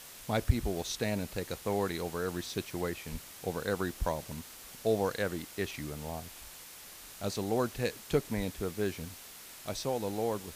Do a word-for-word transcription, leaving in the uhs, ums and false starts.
My people will stand and take authority over every situation, over every problem, over every issue in life. As the Lord t- took me into a vision, I saw the Lord with